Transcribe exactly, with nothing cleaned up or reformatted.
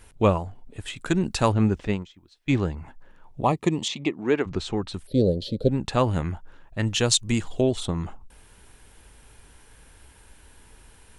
Well, if she couldn't tell him the thing she was feeling, why couldn't she get rid of the sorts of feelings she couldn't tell him and just be wholesome?